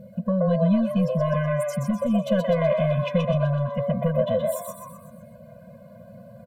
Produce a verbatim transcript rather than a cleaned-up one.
People would use these waters to visit each other and trade among different villages.